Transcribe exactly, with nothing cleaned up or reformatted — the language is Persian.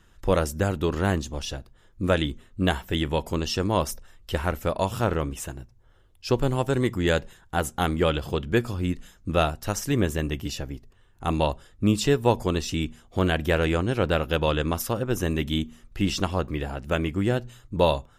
پر از درد و رنج باشد، ولی نحوه واکنش ماست که حرف آخر را می‌زند. شوپنهاور میگوید از امیال خود بکاهید و تسلیم زندگی شوید، اما نیچه واکنشی هنرگرایانه را در قبال مصائب زندگی پیشنهاد می‌دهد و میگوید با